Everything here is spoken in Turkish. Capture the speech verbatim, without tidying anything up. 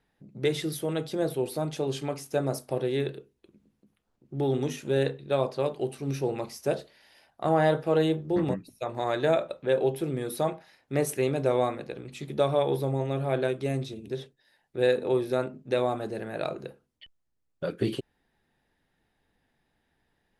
beş yıl sonra kime sorsan çalışmak istemez. Parayı bulmuş ve rahat rahat oturmuş olmak ister. Ama eğer parayı Hı hı. bulmamışsam hala ve oturmuyorsam mesleğime devam ederim. Çünkü daha o zamanlar hala gencimdir ve o yüzden devam ederim herhalde. Ya peki